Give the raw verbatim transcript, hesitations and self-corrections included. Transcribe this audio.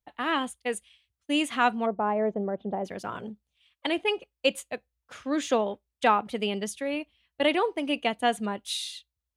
asked is please have more buyers and merchandisers on. And I think it's a crucial job to the industry, but I don't think it gets as much